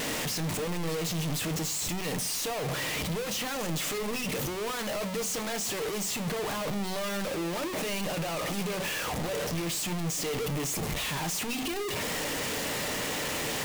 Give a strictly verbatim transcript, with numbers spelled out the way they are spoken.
some forming relationships with the students. So, your challenge for week one of this semester is to go out and learn one thing about either what your students did this past weekend,